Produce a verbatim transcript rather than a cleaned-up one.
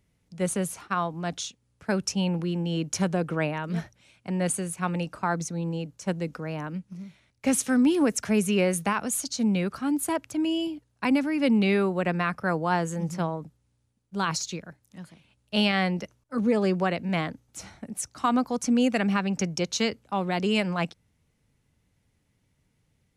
this is how much protein we need to the gram, yeah. and this is how many carbs we need to the gram. Because mm-hmm. for me, what's crazy is that was such a new concept to me. I never even knew what a macro was mm-hmm. until last year. Okay. And really what it meant. It's comical to me that I'm having to ditch it already and like